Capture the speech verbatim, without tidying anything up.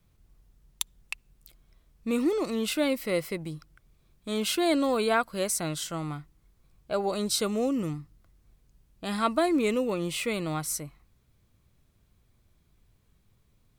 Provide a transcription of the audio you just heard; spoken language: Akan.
Mehunu nhwiren fɛɛfɛ bi. Nhwiren no reyɛ akɔyɛ sɛnsoroma. Ɛwɔ nkyɛmu num. Nhaban mmienu wɔ nhwiren no ase.